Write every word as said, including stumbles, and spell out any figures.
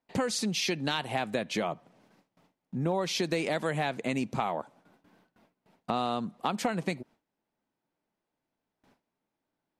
person should not have that job, nor should they ever have any power. Um, I'm trying to think.